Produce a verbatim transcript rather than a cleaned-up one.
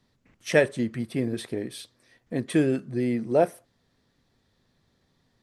ChatGPT in this case. And to the left